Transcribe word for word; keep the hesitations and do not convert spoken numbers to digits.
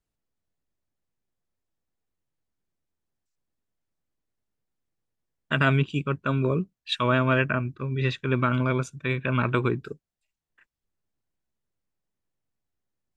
আর আমি কি করতাম বল? সবাই আমারে টানতো, বিশেষ করে বাংলা ক্লাসে থেকে একটা নাটক হইতো।